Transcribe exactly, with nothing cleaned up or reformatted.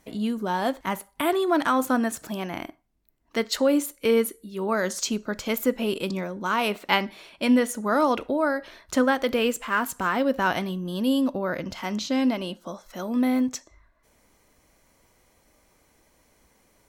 you love as anyone else on this planet. The choice is yours to participate in your life and in this world, or to let the days pass by without any meaning or intention, any fulfillment.